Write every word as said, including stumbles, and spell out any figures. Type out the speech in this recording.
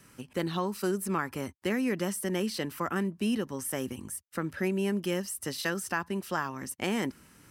than Whole Foods Market. They're your destination for unbeatable savings, from premium gifts to show-stopping flowers, and